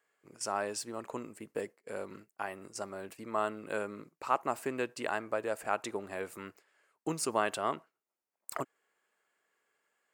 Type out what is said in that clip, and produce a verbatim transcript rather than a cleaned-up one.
sei es, wie man Kundenfeedback ähm, einsammelt, wie man ähm, Partner findet, die einem bei der Fertigung helfen und so weiter.